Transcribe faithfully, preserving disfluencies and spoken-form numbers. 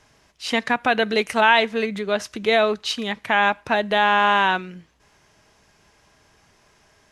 Tinha capa da Blake Lively, de Gossip Girl, tinha capa da